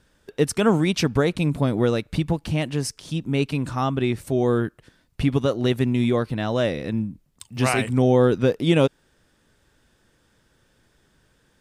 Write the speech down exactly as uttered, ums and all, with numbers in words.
It's going to reach a breaking point where like people can't just keep making comedy for people that live in New York and L A and just right. ignore the, you know,